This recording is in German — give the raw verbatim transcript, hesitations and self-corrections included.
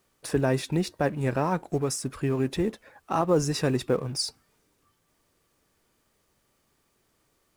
Vielleicht nicht beim Irak oberste Priorität, aber sicherlich bei uns.